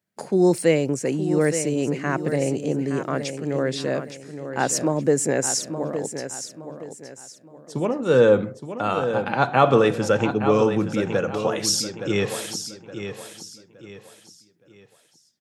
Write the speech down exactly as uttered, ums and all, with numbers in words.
cool things that cool you are seeing happening seeing in the entrepreneurship, entrepreneurship uh, small business uh, small world. Business, small business. So one of the, so one of the uh, our, our belief is I think the world would be a better place if if if